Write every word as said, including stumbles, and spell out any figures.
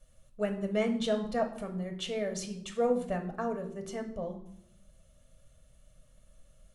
When the men jumped up from their chairs, he drove them out of the temple.